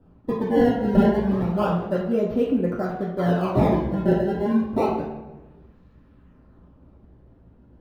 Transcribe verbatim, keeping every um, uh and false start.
once, but he had taken the crust of bread already and set it in his pocket.